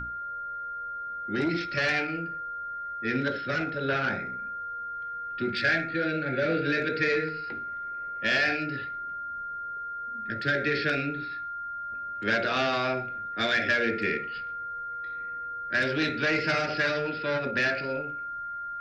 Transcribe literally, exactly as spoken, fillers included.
We stand in the front line to champion those liberties and traditions that are our heritage. As we brace ourselves for the battle